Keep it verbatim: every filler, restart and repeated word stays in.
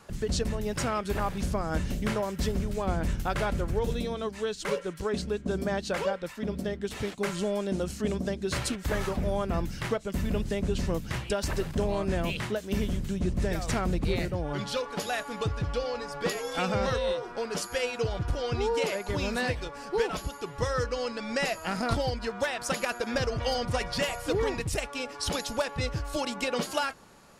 Bitch a million times and I'll be fine. You know I'm genuine. I got the rollie on the wrist with the bracelet to match. I got the Freedom Thinkers pinkles on and the Freedom Thinkers two finger on. I'm repping Freedom Thinkers from dusk to dawn. Now let me hear you do your things. Time to get yeah. it on. Them jokers laughing, but the dawn is back. King uh-huh. on the spade or I'm pouring the yak. Queens nigga, bet I put the bird on the map. Uh-huh. Calm your raps. I got the metal arms like Jax. So bring the tech in, switch weapon. forty get them flocked.